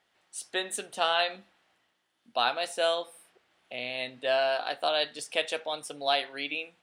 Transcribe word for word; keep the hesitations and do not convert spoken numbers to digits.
spend some time by myself, and uh, I thought I'd just catch up on some light reading.